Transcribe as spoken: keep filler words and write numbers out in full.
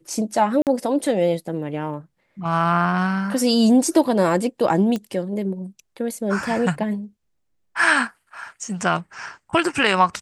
진짜 한국에서 엄청 유행해줬단 말이야. 그래서 아, 이 인지도가 난 아직도 안 믿겨. 근데 뭐, 좀 있으면 은퇴하니까. 진짜 콜드플레이 음악도